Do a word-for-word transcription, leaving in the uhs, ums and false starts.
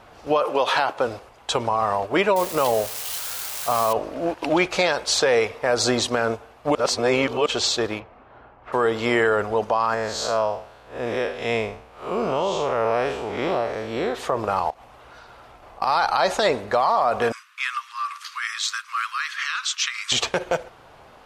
what will happen tomorrow. We don't know. Uh, we can't say, as these men, with us in the evil city for a year and we'll buy and sell. Who knows what our life will be like a year from now? I, I thank God in, in a lot of ways that my life has changed.